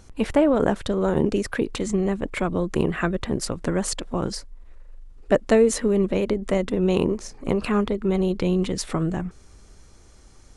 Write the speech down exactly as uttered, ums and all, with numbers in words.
If they were left alone, these creatures never troubled the inhabitants of the rest of Oz, but those who invaded their domains encountered many dangers from them.